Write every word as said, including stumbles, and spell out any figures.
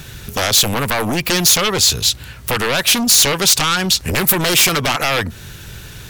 with us in one of our weekend services. For directions, service times, and information about our